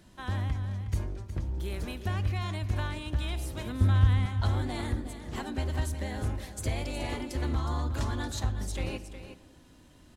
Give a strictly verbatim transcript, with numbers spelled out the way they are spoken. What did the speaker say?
Give me back credit, buying gifts with my own ends. Haven't paid the first bill, steady heading to the mall, going on shopping street.